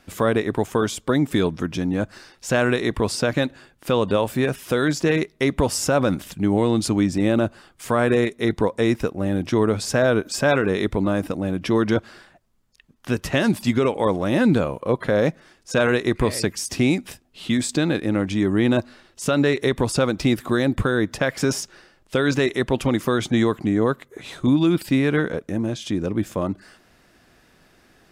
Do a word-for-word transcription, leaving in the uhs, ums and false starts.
Friday, April first, Springfield, Virginia. Saturday, April second, Philadelphia. Thursday, April seventh, New Orleans, Louisiana. Friday, April eighth, Atlanta, Georgia. Saturday, April ninth, Atlanta, Georgia. The tenth, you go to Orlando. Okay. Saturday, April sixteenth, Houston at N R G Arena. Sunday, April seventeenth, Grand Prairie, Texas. Thursday, April twenty-first, New York, New York. Hulu Theater at M S G. That'll be fun.